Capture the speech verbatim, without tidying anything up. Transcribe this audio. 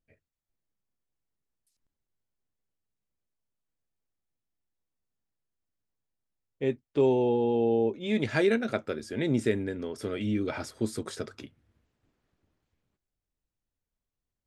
えっと、イーユー に入らなかったですよね。にせんねんのその イーユー が発発足したとき。